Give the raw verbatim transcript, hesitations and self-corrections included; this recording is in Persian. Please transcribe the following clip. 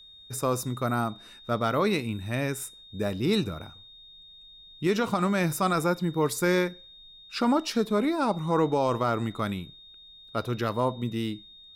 احساس میکنم و برای این حس دلیل دارم. یه جا خانم احسان ازت میپرسه شما چطوری ابرها رو بارور میکنی؟ و تو جواب میدی